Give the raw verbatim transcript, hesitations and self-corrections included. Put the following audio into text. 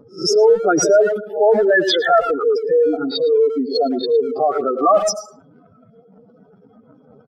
So myself, over Leinster Carpenters, Tim and Solo Rugby, and so we'll talk about lots.